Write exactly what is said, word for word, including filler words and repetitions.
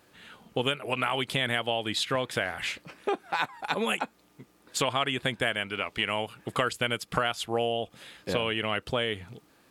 Well, then, well, now we can't have all these strokes, Ash. I'm like, so how do you think that ended up? You know, of course, then it's press roll. Yeah. So, you know, I play